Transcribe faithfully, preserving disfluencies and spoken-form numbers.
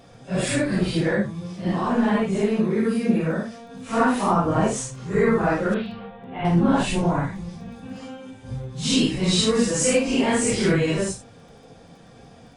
a trip computer, an automatic dimming rear-view mirror, front fog lights, rear wiper, and much more. Jeep ensures the safety and security of its